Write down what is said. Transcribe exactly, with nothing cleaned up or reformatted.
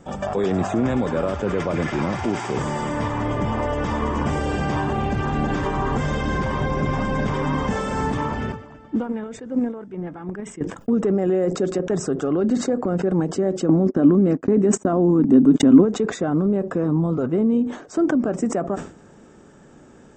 O emisiune moderată de Valentina Ursu. Doamnelor și domnilor, bine v-am găsit. Ultimele cercetări sociologice confirmă ceea ce multă lume crede sau deduce logic, și anume că moldovenii sunt împărțiți aproape